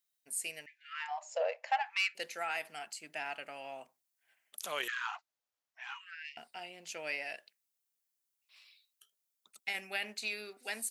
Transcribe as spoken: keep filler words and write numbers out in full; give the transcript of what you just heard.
seen in a while, so it kind of made the drive not too bad at all. Oh, yeah. Yeah. I enjoy it. And when do you, when's